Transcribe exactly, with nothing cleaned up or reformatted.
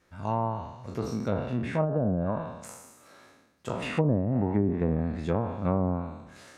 아, 어떻습니까? 좀 피곤하지 않나요? 좀 피곤해, 목요일이면, 그죠? 어.